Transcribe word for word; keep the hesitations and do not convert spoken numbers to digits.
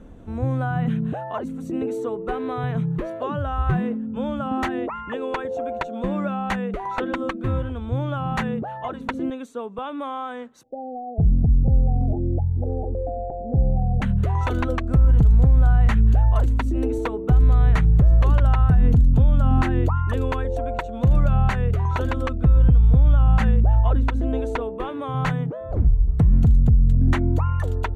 Moonlight, all these pussy niggas so bad, man. Spotlight, moonlight, nigga, why you trippin', get your mood right. Shorty look good in the moonlight. All these pussy niggas so bad, man. Spotlight, shorty look good in the moonlight. All these pussy niggas so bad, man. Spotlight, moonlight, nigga, why you trippin', get your mood right. Shorty look good in the moonlight. All these pussy niggas so bad, man.